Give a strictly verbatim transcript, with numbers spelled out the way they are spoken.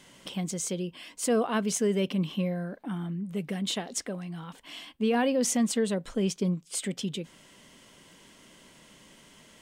Kansas City. So obviously they can hear um, the gunshots going off. The audio sensors are placed in strategic